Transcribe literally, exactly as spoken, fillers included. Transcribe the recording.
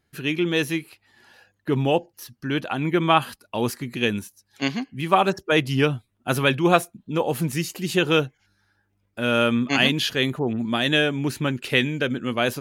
regelmäßig gemobbt, blöd angemacht, ausgegrenzt. Mhm. Wie war das bei dir? Also, weil du hast eine offensichtlichere ähm, mhm. Einschränkung. Meine muss man kennen, damit man weiß,